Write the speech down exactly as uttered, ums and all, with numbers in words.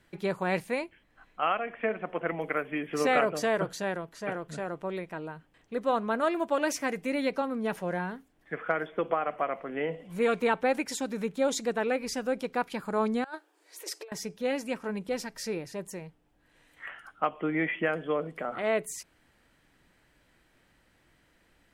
Εκεί έχω έρθει. Άρα ξέρεις από θερμοκρασίες εδώ ξέρω, κάτω. Ξέρω, ξέρω, ξέρω, ξέρω, πολύ καλά. Λοιπόν, Μανώλη μου, πολλά συγχαρητήρια για ακόμη μια φορά. Σε ευχαριστώ πάρα πάρα πολύ. Διότι απέδειξες ότι δικαίως συγκαταλέγεις εδώ και κάποια χρόνια στις κλασικές διαχρονικές αξίες, έτσι. Από το δύο χιλιάδες δώδεκα. Έτσι.